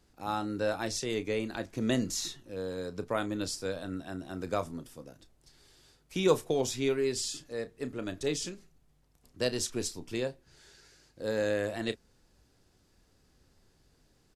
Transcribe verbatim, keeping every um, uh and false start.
And uh, I say again, I commend uh, the Prime Minister and, and, and the government for that. Key, of course, here is uh, implementation. That is crystal clear. Uh, and if